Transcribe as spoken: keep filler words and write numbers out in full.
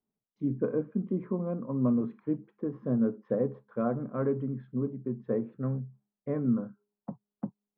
Die Veröffentlichungen und Manuskripte seiner Zeit tragen allerdings nur die Bezeichnung „M.